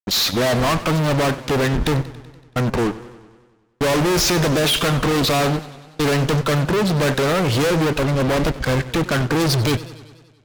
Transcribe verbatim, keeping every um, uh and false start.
We are not talking about preventive control. We always say the best controls are preventive controls, but uh, here we are talking about the corrective controls with